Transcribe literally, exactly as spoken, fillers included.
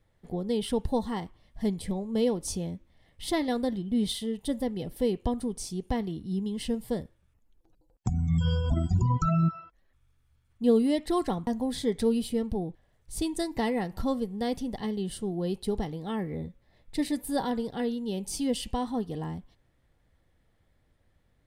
国内受迫害，很穷，没有钱。善良的李律师正在免费帮助其办理移民身份。纽约州长办公室周一宣布，新增感染 COVID 十九 的案例数为九百零二人，这是自二零二一年七月十八号以来